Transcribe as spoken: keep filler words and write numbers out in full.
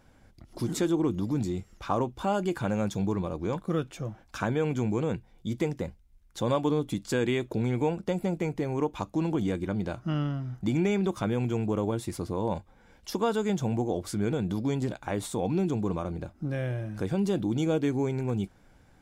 구체적으로 누군지 바로 파악이 가능한 정보를 말하고요. 그렇죠. 가명 정보는 이 땡땡, 전화번호 뒷자리에 공일공 땡땡땡땡으로 바꾸는 걸 이야기를 합니다. 음. 닉네임도 가명 정보라고 할 수 있어서 추가적인 정보가 없으면은 누구인지를 알 수 없는 정보를 말합니다. 네. 그러니까 현재 논의가 되고 있는 건 이